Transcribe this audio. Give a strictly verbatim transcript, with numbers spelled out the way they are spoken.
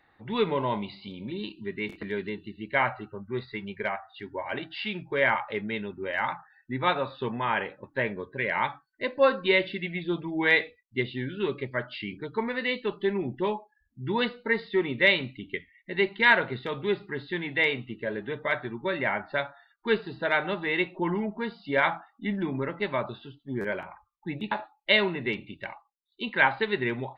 due monomi simili, vedete li ho identificati con due segni grafici uguali, cinque a e meno due a, li vado a sommare, ottengo tre a, e poi dieci diviso due, dieci diviso due che fa cinque. Come vedete ho ottenuto due espressioni identiche, ed è chiaro che se ho due espressioni identiche alle due parti dell'uguaglianza, queste saranno vere qualunque sia il numero che vado a sostituire là. Quindi è un'identità. In classe vedremo